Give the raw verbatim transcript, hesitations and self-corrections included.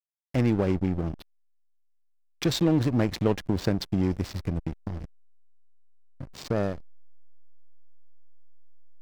any way we want. Just as long as it makes logical sense for you, this is going to be fine. Let's, uh,